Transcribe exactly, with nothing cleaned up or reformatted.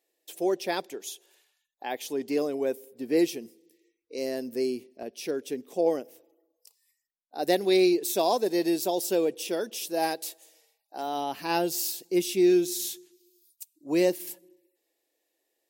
It's four chapters, actually, dealing with division in the uh, church in Corinth. Uh, then we saw that it is also a church that uh, has issues with